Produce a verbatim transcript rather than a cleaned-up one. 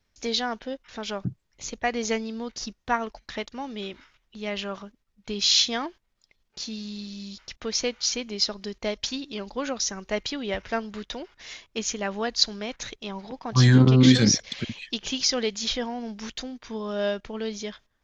déjà un peu. Enfin, genre, c'est pas des animaux qui parlent concrètement, mais il y a genre des chiens qui, qui possèdent, tu sais, des sortes de tapis. Et en gros, genre, c'est un tapis où il y a plein de boutons. Et c'est la voix de son maître. Et en gros, quand Oui, il oui, veut oui, quelque oui, ça me dit chose, un truc. il clique sur les différents boutons pour, euh, pour le dire.